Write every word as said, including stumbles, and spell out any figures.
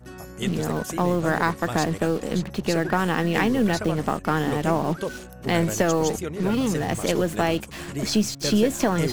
you know, all over Africa, and so in particular Ghana. I mean, I knew nothing about Ghana at all. And so reading this, it was like, she's, she is telling us